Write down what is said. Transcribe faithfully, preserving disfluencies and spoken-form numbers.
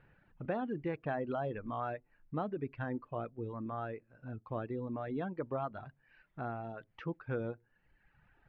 About a decade later, my mother became quite ill, and my uh, quite ill, and my younger brother uh, took her